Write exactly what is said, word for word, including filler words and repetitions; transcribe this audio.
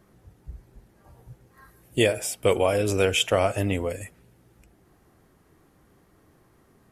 Yes, but why is there straw anyway?